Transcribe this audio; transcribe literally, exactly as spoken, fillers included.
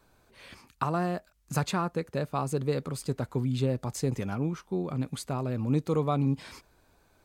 Ale začátek té fáze dvě je prostě takový, že pacient je na lůžku a neustále je monitorovaný.